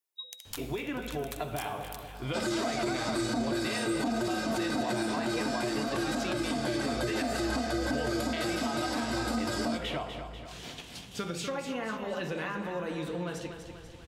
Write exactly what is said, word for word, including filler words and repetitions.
We're going to talk about the striking out, what it is, what buttons is, what I like it, why it is that you see me using this more than any other amp in the workshop. So the striking anvil is an anvil that I use almost